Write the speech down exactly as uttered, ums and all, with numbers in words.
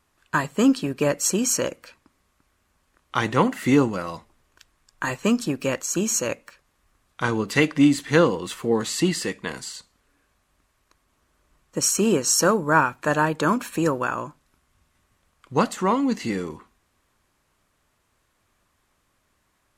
I think you get seasick. I don't feel well. I think you get seasick. I will take these pills for seasickness. The sea is so rough that I don't feel well. What's wrong with you?